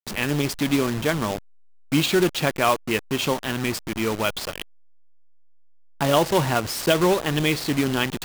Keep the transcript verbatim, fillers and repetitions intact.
Anime Studio in general, be sure to check out the official Anime Studio website. I also have several Anime Studio nine tutorials